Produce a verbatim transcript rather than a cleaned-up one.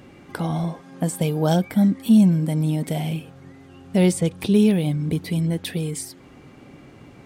call as they welcome in the new day. There is a clearing between the trees.